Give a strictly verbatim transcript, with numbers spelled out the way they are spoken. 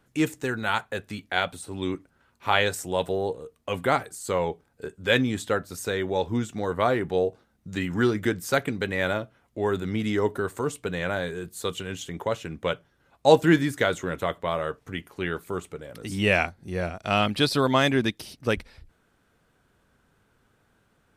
if they're not at the absolute highest level of guys. So then you start to say, well, who's more valuable, the really good second banana or the mediocre first banana? It's such an interesting question, but all three of these guys we're going to talk about are pretty clear first bananas. Yeah, yeah. Um, just a reminder that, like,